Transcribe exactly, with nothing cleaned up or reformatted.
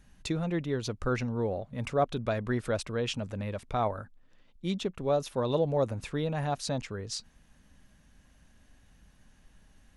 two hundred years of Persian rule, interrupted by a brief restoration of the native power, Egypt was for a little more than three and a half centuries